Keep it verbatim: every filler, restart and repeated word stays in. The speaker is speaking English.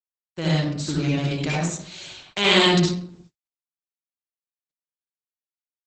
de Sudaméricas. And